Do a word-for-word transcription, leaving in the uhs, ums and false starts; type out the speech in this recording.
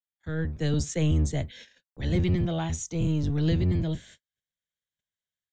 heard those sayings that we're living in the last days, we're living in the